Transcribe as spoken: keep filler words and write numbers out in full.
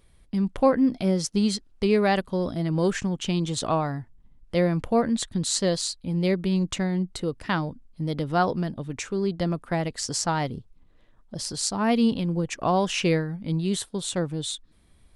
Important as these theoretical and emotional changes are, their importance consists in their being turned to account in the development of a truly democratic society, a society in which all share in useful service